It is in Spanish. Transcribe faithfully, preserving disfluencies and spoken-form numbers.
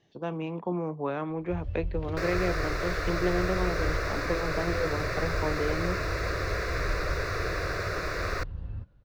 Eso también como juega muchos aspectos. Uno cree que de pronto simplemente como que le están preguntando y que uno está respondiendo.